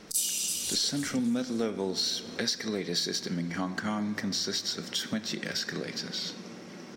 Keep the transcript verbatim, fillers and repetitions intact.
The central mid-levels escalator system in Hong Kong consists of twenty escalators.